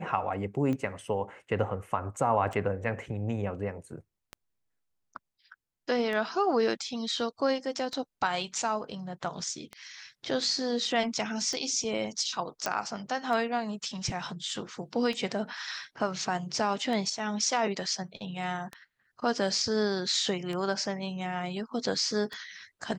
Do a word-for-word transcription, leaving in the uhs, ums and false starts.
好啊，也不会讲说觉得很烦躁啊，觉得很像听腻啊这样子。对，然后我有听说过一个叫做白噪音的东西，就是虽然讲它是一些嘈杂声，但它会让你听起来很舒服，不会觉得很烦躁，就很像下雨的声音啊，或者是水流的声音啊，又或者是可